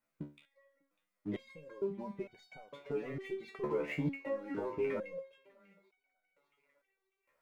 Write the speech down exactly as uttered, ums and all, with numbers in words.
The single topic starts a lengthy discography on River Clement.